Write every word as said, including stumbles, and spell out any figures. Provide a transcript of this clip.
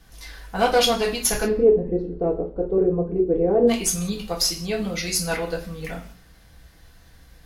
Она должна добиться конкретных результатов, которые могли бы реально изменить повседневную жизнь народов мира.